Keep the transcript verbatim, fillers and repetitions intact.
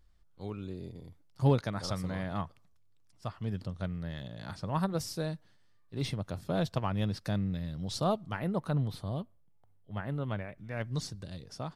هو اللي هو اللي كان احسن اه صح. ميدلتون كان احسن واحد بس الاشي ما كفاش. طبعا يانس كان مصاب، مع انه كان مصاب ومع انه ما لعب نص الدقائق صح